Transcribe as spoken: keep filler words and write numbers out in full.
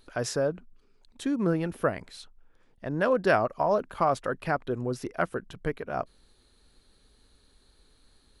I said. Two million francs. And no doubt all it cost our captain was the effort to pick it up.